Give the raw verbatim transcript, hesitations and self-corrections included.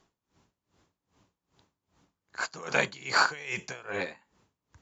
кто такие хейтеры